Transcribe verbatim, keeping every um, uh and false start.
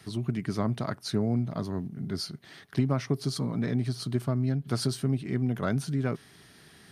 versuche die gesamte Aktion, also des Klimaschutzes und Ähnliches zu diffamieren. Das ist für mich eben eine Grenze, die da